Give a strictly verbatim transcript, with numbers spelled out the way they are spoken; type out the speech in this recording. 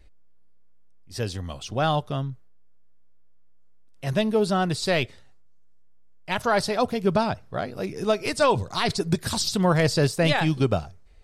He says you're most welcome. And then goes on to say, after I say, okay, goodbye, right? Like, like it's over. I The customer has says, thank yeah. you, goodbye.